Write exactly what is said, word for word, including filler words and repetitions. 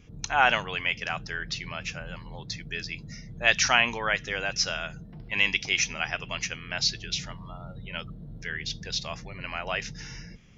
I don't really make it out there too much. I'm a little too busy. That triangle right there, that's uh, an indication that I have a bunch of messages from uh, you know, various pissed off women in my life.